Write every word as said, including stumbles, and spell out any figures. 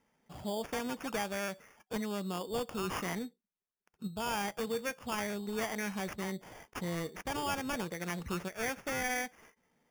the whole family together in a remote location, but it would require Leah and her husband to spend a lot of money. They're going to have to pay for airfare,